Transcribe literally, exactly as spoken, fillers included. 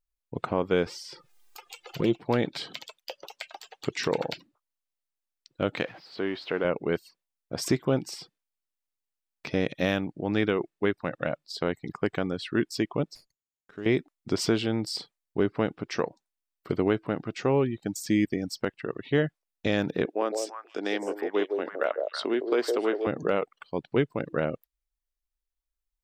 We'll call this waypoint patrol. Okay, so you start out with a sequence. Okay, and we'll need a waypoint route. So I can click on this route sequence, create decisions, waypoint patrol. For the waypoint patrol, you can see the inspector over here, and it wants the name of a waypoint route. So we placed a waypoint route called waypoint route.